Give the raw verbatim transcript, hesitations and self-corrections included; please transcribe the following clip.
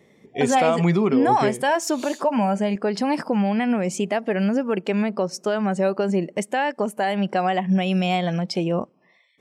Estaba o sea, es, muy duro. No, okay. Estaba súper cómodo. O sea, el colchón es como una nubecita, pero no sé por qué me costó demasiado conseguir. Estaba acostada en mi cama a las nueve y media de la noche yo.